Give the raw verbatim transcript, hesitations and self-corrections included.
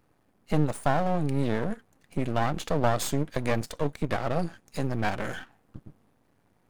In the following year, he launched a lawsuit against Okidata in the matter.